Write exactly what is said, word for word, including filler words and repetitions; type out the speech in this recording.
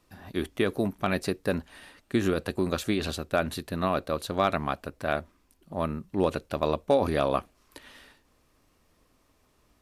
yhtiökumppanit sitten kysyivät, että kuinka viisasta tämä nyt sitten on, että oletko se varma, että tämä on luotettavalla pohjalla.